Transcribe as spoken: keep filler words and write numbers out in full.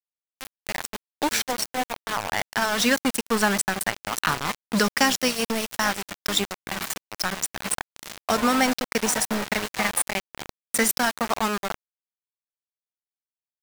užšiu stranu, ale uh, životný cyklus zamestnanca je to. Áno. Do každej jednej fázy tohto životného cyklu zamestnanca. Od momentu, kedy sa s ním prvýkrát stretne, cez to, ako ho on